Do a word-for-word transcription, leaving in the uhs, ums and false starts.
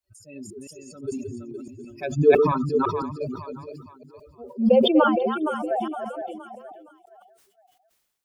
Somebody has no contact. Vegemite.